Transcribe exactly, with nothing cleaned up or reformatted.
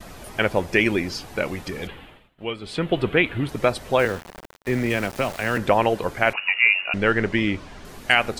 N F L dailies that we did was a simple debate: who's the best player in the N F L, Aaron Donald or Patrick? And they're going to be at the